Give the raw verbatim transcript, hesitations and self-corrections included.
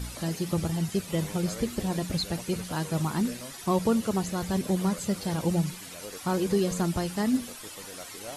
kaji komprehensif dan holistik terhadap perspektif keagamaan maupun kemaslahatan umat secara umum. Hal itu ia sampaikan